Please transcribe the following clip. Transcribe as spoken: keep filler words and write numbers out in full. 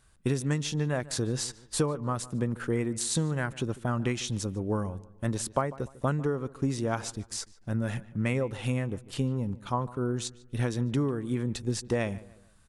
It is mentioned in Exodus, so it must have been created soon after the foundations of the world, and despite the thunder of ecclesiastics and the mailed hand of king and conquerors, it has endured even to this day.